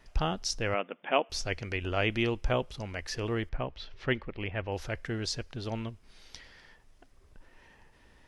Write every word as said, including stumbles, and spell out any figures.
parts. There are the palps. They can be labial palps or maxillary palps, frequently have olfactory receptors on them.